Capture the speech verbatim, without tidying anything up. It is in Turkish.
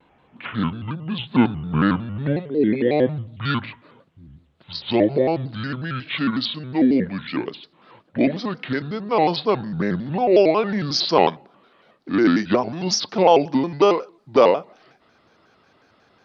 kendimizden memnun olan bir zaman dilimi içerisinde olacağız. Dolayısıyla kendinden aslında memnun olan insan e, yalnız kaldığında da